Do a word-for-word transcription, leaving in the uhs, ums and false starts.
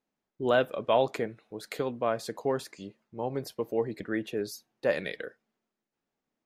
Lev Abalkin was killed by Sikorsky moments before he could reach his "detonator".